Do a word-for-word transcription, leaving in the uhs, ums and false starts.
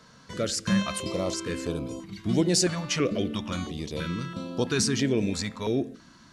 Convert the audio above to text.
pekařské a cukrářské firmy. Původně se vyučil autoklempířem, poté se živil muzikou